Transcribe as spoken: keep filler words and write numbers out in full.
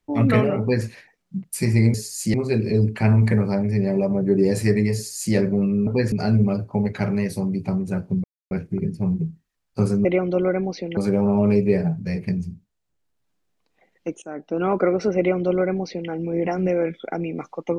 Aunque No, no, no. pues si seguimos, seguimos el, el canon que nos han enseñado la mayoría de series, si algún pues, animal come carne de zombie, también se va a convertir en zombie. Entonces no, Sería un dolor no emocional. sería una buena idea de defensa. Exacto, no, creo que eso sería un dolor emocional muy grande ver a mi mascota